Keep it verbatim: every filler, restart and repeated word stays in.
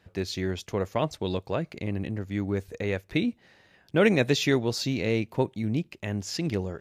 this year's Tour de France will look like in an interview with A F P, noting that this year we'll see a, quote, unique and singular